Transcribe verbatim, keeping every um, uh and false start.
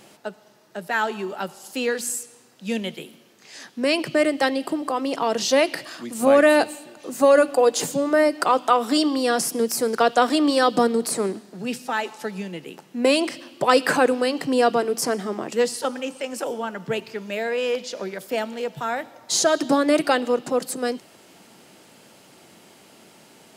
a, a value of fierce unity. Մենք մեր ընտանիքում կա մի արժեք, որը որը կոչվում է կատաղի միասնություն, կատաղի միաբանություն։ We fight for unity. Մենք պայքարում ենք միաբանության համար։ There's so many things that want to break your marriage or your family apart. Շատ բաներ կան, որ փորձում են